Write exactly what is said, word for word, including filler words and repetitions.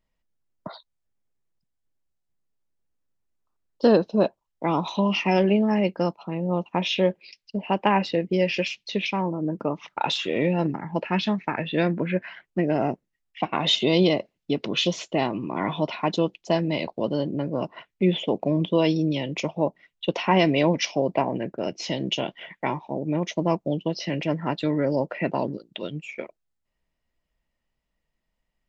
对对，然后还有另外一个朋友，他是就他大学毕业是去上了那个法学院嘛，然后他上法学院不是那个法学也也不是 S T E M 嘛，然后他就在美国的那个律所工作一年之后，就他也没有抽到那个签证，然后没有抽到工作签证，他就 relocate 到伦敦去了。